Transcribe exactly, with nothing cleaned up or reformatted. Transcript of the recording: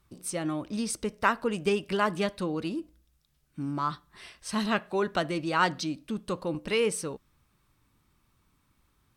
Iniziano gli spettacoli dei gladiatori? Ma sarà colpa dei viaggi, tutto compreso?